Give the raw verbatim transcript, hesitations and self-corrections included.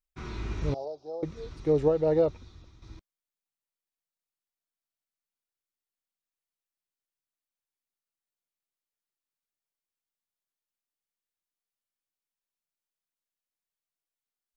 When I let go, it goes right back up.